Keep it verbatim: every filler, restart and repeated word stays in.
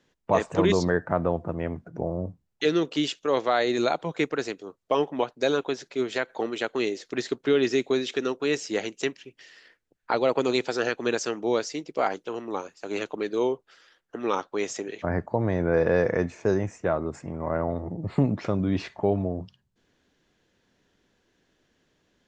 É por Pastel do isso Mercadão também é muito bom. eu não quis provar ele lá, porque, por exemplo, pão com mortadela é uma coisa que eu já como, já conheço. Por isso que eu priorizei coisas que eu não conhecia. A gente sempre. Agora, quando alguém faz uma recomendação boa assim, tipo, ah, então vamos lá. Se alguém recomendou, vamos lá, conhecer mesmo. Mas recomendo, é, é diferenciado, assim, não é um, um sanduíche comum.